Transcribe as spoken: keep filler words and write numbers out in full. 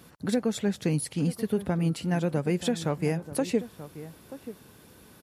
Grzegorz Leszczyński, Instytut Pamięci Narodowej w Rzeszowie. Co się